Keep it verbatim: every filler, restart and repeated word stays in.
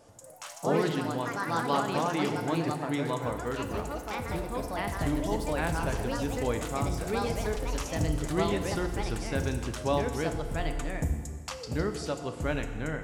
Origin one, block body of one to three lumbar vertebrae. Through post aspect of xiphoid process. Three and surface of seven to twelve rib. Nerve subphrenic nerve.